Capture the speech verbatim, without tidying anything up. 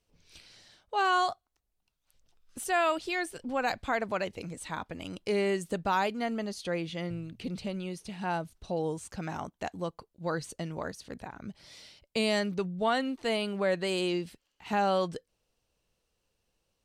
Well, so here's what I, part of what I think is happening is the Biden administration continues to have polls come out that look worse and worse for them. And the one thing where they've held